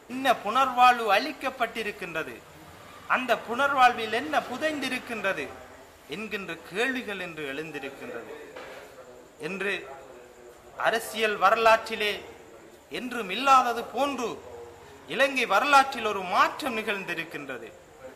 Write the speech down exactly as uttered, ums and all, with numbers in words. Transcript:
என்ன புனர்வாழ்வு அளிக்கப்பட்டிருக்கின்றது, அந்த புனர்வாழ்வில் என்ன புதைந்திருக்கின்றது என்கின்ற கேள்விகள் என்று எழுந்திருக்கின்றது. என்று அரசியல் வரலாற்றிலே என்றும் இல்லாதது போன்று இலங்கை வரலாற்றில் ஒரு மாற்றம் நிகழ்ந்திருக்கின்றது.